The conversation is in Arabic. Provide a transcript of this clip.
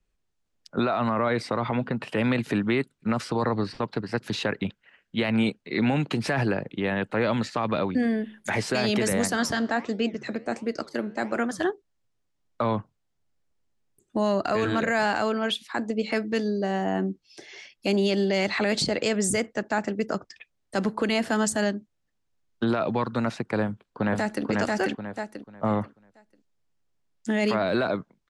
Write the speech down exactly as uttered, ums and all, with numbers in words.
لا، انا رايي الصراحه ممكن تتعمل في البيت نفس بره بالظبط، بالذات في الشرقي. يعني ممكن سهله، يعني الطريقه مش صعبه قوي. امم. بحسها يعني كده بسبوسه يعني. مثلا بتاعه البيت، بتحب بتاعه البيت اكتر من بتاعه بره مثلا؟ اه. واول ال... مره اول مره اشوف حد بيحب ال يعني ال- الحلويات الشرقيه بالذات بتاعه البيت اكتر. طب الكنافه مثلا؟ لا، برضو نفس الكلام، كنافه بتاعه البيت كنافه اكتر. كنافه. اه. غريب. فلا،